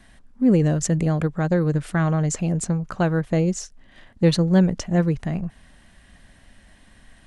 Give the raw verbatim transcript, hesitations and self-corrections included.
"Really, though," said the elder brother, with a frown on his handsome, clever face, "there's a limit to everything."